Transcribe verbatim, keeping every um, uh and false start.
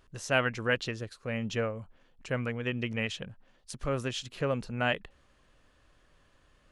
"The savage wretches!" exclaimed Joe, trembling with indignation. "Suppose they should kill him tonight."